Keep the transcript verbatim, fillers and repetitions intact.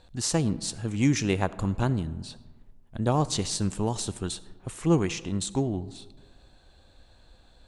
The saints have usually had companions, and artists and philosophers have flourished in schools.